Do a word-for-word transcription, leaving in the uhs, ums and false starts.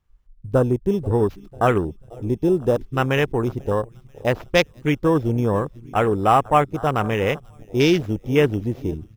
The little ghost আৰু little death নামেৰে পৰিচিত এস্পেকট্ৰিটো জুনিয়ৰ আৰু লা পাৰ্কিতা নামেৰে এই যুটিয়ে যুঁজিছিল।